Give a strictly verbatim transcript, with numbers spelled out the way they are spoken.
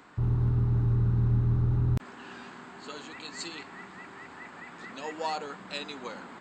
So as you can see, no water anywhere.